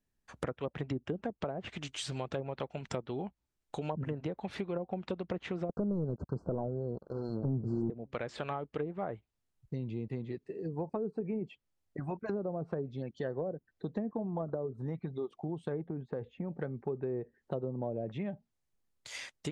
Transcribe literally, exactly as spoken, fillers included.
Pra tu aprender tanta prática de desmontar e montar o computador, como aprender a configurar o computador pra te usar também, né? Tipo, instalar um, um sistema operacional e por aí vai. Entendi, entendi. Eu vou fazer o seguinte, eu vou precisar dar uma saidinha aqui agora. Tu tem como mandar os links dos cursos aí, tudo certinho, pra me poder tá dando uma olhadinha? Tem